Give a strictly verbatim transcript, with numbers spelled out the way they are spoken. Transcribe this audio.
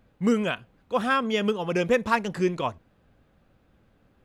มึงอ่ะก็ห้ามเมียมึงออกมาเดินเพ่นพ่านกลางคืนก่อน